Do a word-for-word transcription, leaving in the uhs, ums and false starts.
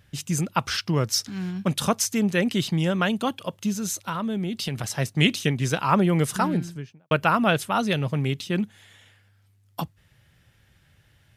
diesen Absturz. Mhm. Und trotzdem denke ich mir, mein Gott, ob dieses arme Mädchen, was heißt Mädchen, diese arme junge Frau mhm. inzwischen, aber damals war sie ja noch ein Mädchen, ob